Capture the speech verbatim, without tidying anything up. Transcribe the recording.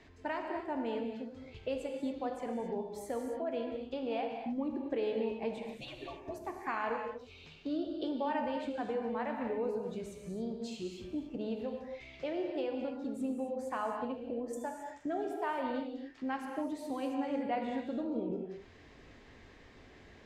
Para tratamento, esse aqui pode ser uma boa opção, porém ele é muito premium, é de vidro, custa caro e, embora deixe o cabelo maravilhoso no dia seguinte, fique incrível, eu entendo que desembolsar o que ele custa não está aí nas condições e na realidade de todo mundo.